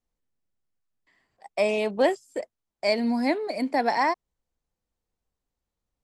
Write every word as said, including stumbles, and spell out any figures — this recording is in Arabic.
آه بص، المهم انت بقى